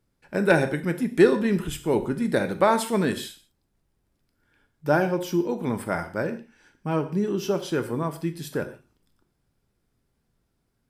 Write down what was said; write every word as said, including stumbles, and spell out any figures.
En daar heb ik met die Pilbeam gesproken, die daar de baas van is. Daar had Sue ook wel een vraag bij, maar opnieuw zag ze er vanaf die te stellen.